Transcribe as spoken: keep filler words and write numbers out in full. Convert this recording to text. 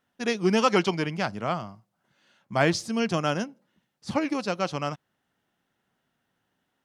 은혜가 결정되는 게 아니라 말씀을 전하는 설교자가 전하는